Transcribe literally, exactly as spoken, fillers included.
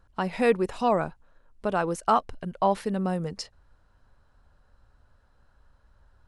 I heard with horror, but I was up and off in a moment.